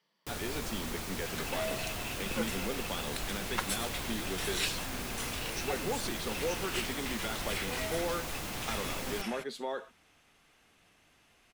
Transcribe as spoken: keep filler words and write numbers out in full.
is a team that can get to the finals and can even win the finals. And I think now with this, like, we'll see. So Horford, is he going to be back by game four? I don't know. Is Marcus Smart